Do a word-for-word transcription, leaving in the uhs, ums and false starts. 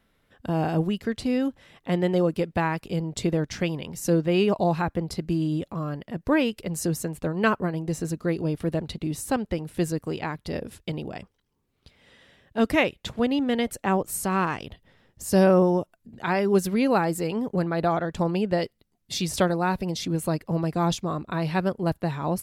uh, a week or two, and then they would get back into their training. So they all happen to be on a break. And so since they're not running, this is a great way for them to do something physically active anyway. Okay, twenty minutes outside. So I was realizing when my daughter told me that she started laughing and she was like, oh my gosh, Mom, I haven't left the house